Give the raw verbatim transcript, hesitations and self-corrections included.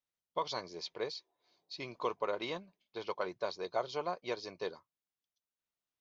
Pocs anys després s'hi incorporarien les localitats de Gàrzola i Argentera.